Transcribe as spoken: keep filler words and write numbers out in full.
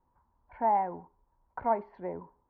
rhew, croesryw.